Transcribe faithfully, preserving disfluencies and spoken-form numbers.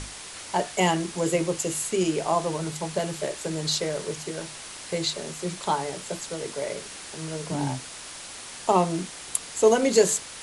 uh, and was able to see all the wonderful benefits and then share it with your patients, your clients. That's really great. I'm really glad. Mm. Um, so let me just